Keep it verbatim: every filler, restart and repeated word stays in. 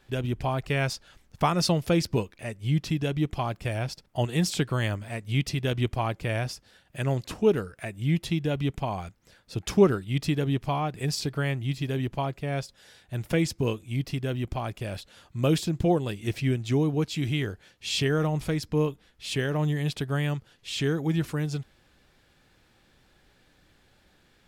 W Podcast. Find us on Facebook at U T W Podcast, on Instagram at U T W Podcast, and on Twitter at U T W Pod. So Twitter, U T W Pod, Instagram, U T W Podcast, and Facebook, U T W Podcast. Most importantly, if you enjoy what you hear, share it on Facebook, share it on your Instagram, share it with your friends and